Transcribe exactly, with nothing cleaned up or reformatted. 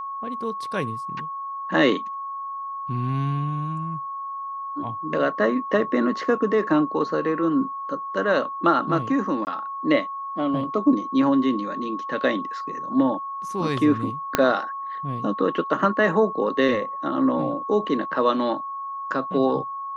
割と近いですね。はい。うーん。あ、だから台、台北の近くで観光されるんだったら、まあまあはい。きゅうふんはね、あの、はい。特に日本人には人気高いんですけれども、そまあ、きゅうふんうですよね。か、はい。あとはちょっと反対方向で、あはい。の、大きな川の河うんうん。口